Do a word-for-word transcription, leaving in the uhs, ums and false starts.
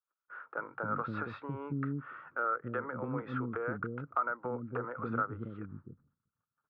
ten, ten rozcesník, jde mi o můj subjekt, anebo jde mi o zdraví dítěte.